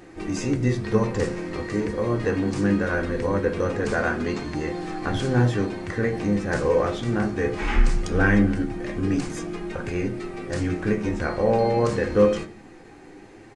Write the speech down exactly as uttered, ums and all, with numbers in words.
You see this dotted, okay, all the movement that I make, all the dotted that I make here, as soon as you click inside, or as soon as the line meets, okay, and you click inside, all the dot